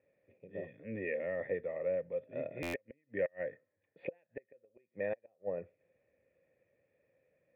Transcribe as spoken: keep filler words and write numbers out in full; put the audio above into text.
You know? Yeah, yeah, I hate all that, but uh, he, he'll be all right. Slap dick of the week, man. I got one.